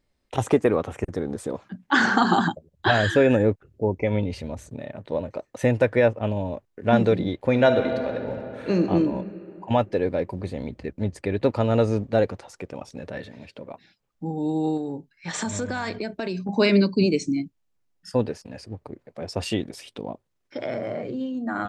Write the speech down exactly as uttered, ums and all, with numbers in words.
助けてるは助けてるんですよ。あはい、そういうのをよく光景目にしますね。あとはなんか洗濯や、あの、ランドリー、コインランドリーとかでも、うんうあの、ん。困ってる外国人見て、見つけると必ず誰か助けてますね、タイ人の人が。おお、いや、さすが、うん。やっぱり微笑みの国ですね。そうですね、すごくやっぱ優しいです、人は。へえ、いいな